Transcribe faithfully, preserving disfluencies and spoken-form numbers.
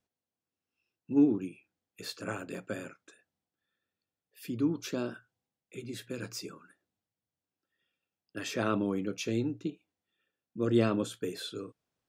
Muri e strade aperte, fiducia e disperazione. Nasciamo innocenti, moriamo spesso